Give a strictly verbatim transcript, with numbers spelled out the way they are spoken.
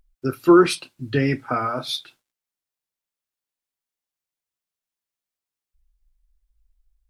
The first day passed.